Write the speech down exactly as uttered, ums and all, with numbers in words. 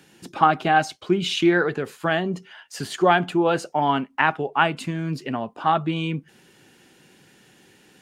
podcast, please share it with a friend. Subscribe to us on Apple iTunes and on Podbean.